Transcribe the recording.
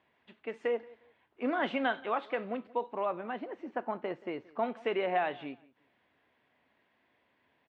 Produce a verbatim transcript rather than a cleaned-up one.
Porque você... Imagina, eu acho que é muito pouco provável, imagina se isso acontecesse, como que seria reagir?